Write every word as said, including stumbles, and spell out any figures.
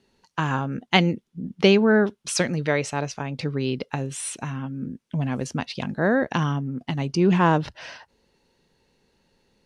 Um, and they were certainly very satisfying to read as um, when I was much younger. Um, and I do have